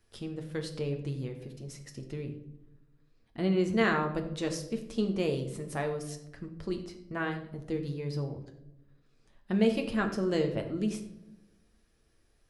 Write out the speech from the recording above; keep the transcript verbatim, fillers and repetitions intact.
came the first day of the year fifteen sixty-three, and it is now but just fifteen days since I was complete nine and thirty years old. I make account to live at least